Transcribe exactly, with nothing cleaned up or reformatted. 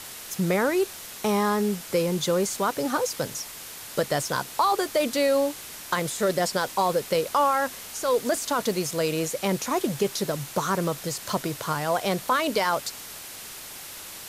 is married and they enjoy swapping husbands. But that's not all that they do. I'm sure that's not all that they are. So let's talk to these ladies and try to get to the bottom of this puppy pile and find out